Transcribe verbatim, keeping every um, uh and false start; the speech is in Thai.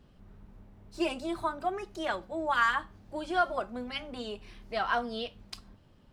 เขียนกี่คนก็ไม่เกี่ยวกูวะกูเชื่อบทมึงแม่งดีเดี๋ยวเอางี้